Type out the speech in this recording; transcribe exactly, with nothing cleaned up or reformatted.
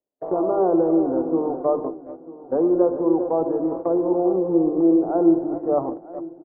كما ليلة القدر ليلة القدر خير من ألف شهر